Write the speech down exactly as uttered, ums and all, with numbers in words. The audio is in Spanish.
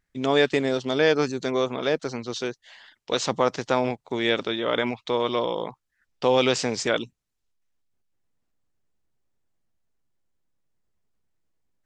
Mi novia tiene dos maletas, yo tengo dos maletas, entonces, pues aparte estamos cubiertos, llevaremos todo lo, todo lo esencial.